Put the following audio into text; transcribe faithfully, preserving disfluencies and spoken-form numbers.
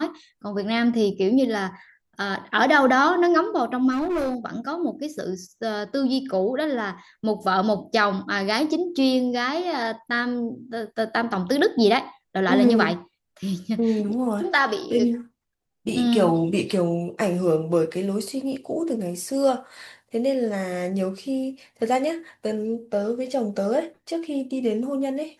Còn Việt Nam thì kiểu như là à, ở đâu đó nó ngấm vào trong máu luôn, vẫn có một cái sự uh, tư duy cũ, đó là một vợ một chồng, à, gái chính chuyên, gái uh, tam tam tòng tứ đức gì đấy, đại loại là như vậy. Ừ, Thì ừ, đúng rồi. chúng ta bị Bị, bị ừ, kiểu bị kiểu ảnh hưởng bởi cái lối suy nghĩ cũ từ ngày xưa. Thế nên là nhiều khi thật ra nhá, tớ, tớ với chồng tớ ấy, trước khi đi đến hôn nhân ấy